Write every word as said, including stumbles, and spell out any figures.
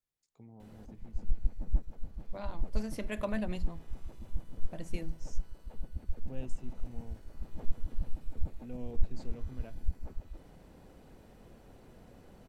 Es como más difícil. Wow, entonces siempre comes lo mismo, parecido. Pues sí, como lo que suelo comer acá.